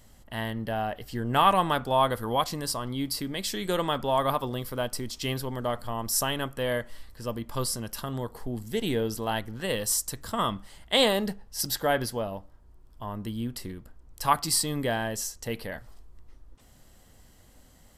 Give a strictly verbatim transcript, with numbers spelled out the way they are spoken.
And uh, if you're not on my blog, if you're watching this on YouTube, make sure you go to my blog. I'll have a link for that too. It's james wedmore dot com. Sign up there because I'll be posting a ton more cool videos like this to come. And subscribe as well on the YouTube. Talk to you soon, guys. Take care.